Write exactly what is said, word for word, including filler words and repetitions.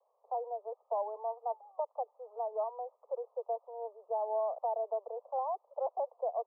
fajne zespoły, można spotkać się znajomych, których się też nie widziało parę dobrych lat, troszeczkę